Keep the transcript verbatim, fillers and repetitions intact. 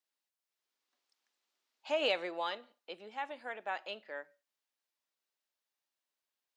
Hey everyone, if you haven't heard about Anchor,